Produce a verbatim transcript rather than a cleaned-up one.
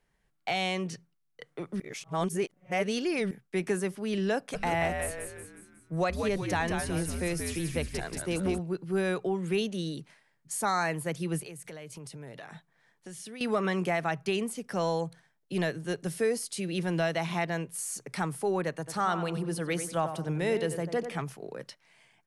And because if we look at what he had done to his first three victims, there were already signs that he was escalating to murder. The three women gave identical, you know, the, the first two, even though they hadn't come forward at the time when he was arrested after the murders, they did come forward.